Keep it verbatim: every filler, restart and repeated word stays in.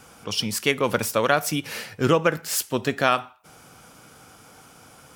Roszyńskiego w restauracji Robert spotyka